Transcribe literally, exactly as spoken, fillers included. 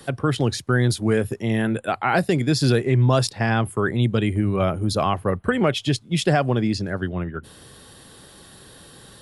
had personal experience with, and I think this is a, a must-have for anybody who uh, who's off-road. Pretty much just you should have one of these in every one of your